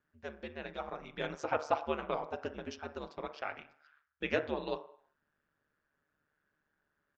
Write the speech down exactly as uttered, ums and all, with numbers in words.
كان بيننا نجاح رهيب، يعني صاحب صاحبه أنا باعتقد ما فيش حد ما اتفرّجش عليه، بجد والله.